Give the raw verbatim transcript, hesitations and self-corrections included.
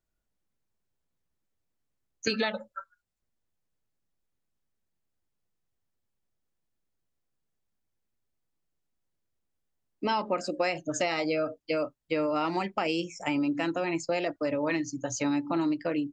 Sí, claro. No, por supuesto, o sea, yo, yo, yo amo el país, a mí me encanta Venezuela, pero bueno, en situación económica ahorita